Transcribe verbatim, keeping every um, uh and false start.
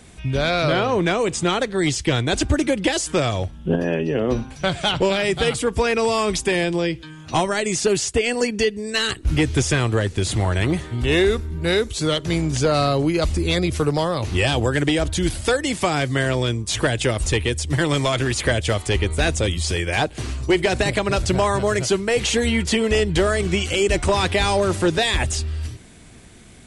No. No, no, it's not a grease gun. That's a pretty good guess, though. Eh, you know. Well, hey, thanks for playing along, Stanley. All righty, so Stanley did not get the sound right this morning. Nope, nope. So that means uh, we up the ante for tomorrow. Yeah, we're going to be up to thirty-five Maryland scratch-off tickets, Maryland Lottery scratch-off tickets. That's how you say that. We've got that coming up tomorrow morning, so make sure you tune in during the eight o'clock hour for that.